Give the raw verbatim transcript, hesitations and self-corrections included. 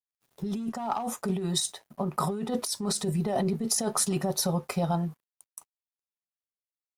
Liga aufgelöst und Gröditz musste wieder in die Bezirksliga zurückkehren.